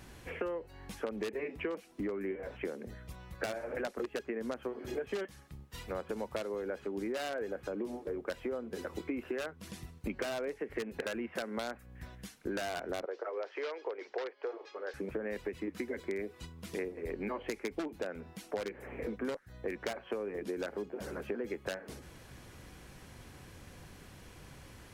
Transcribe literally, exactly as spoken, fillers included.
Eso son derechos y obligaciones. Cada vez las provincias tienen más obligaciones, nos hacemos cargo de la seguridad, de la salud, de la educación, de la justicia, y cada vez se centralizan más la, la recaudación con impuestos, con asignaciones específicas que eh, no se ejecutan. Por ejemplo, el caso de, de las rutas nacionales que están